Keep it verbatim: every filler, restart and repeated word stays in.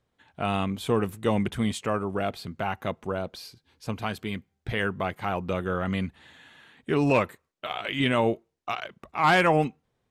um, sort of going between starter reps and backup reps, sometimes being paired by Kyle Dugger. I mean, you know, look, uh, you know, I, I don't